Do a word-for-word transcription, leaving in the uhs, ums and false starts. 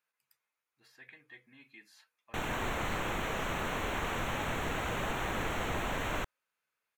The second technique is a